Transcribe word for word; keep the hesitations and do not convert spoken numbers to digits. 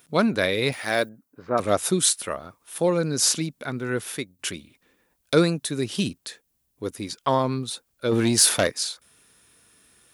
One day had Zarathustra fallen asleep under a fig tree, owing to the heat, with his arms over his face.